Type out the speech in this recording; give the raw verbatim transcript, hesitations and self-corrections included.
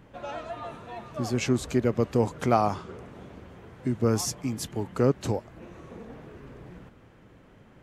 Dieser Schuss geht aber doch klar übers Innsbrucker Tor.